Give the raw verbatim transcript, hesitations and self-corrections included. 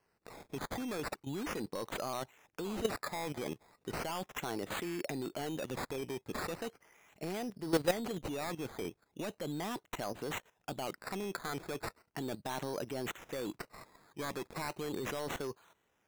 His two most recent books are Asia's Cauldron, The South China Sea and the End of a Stable Pacific, and The Revenge of Geography, What the Map Tells Us About Coming Conflicts and the Battle Against Fate. Robert Kaplan is also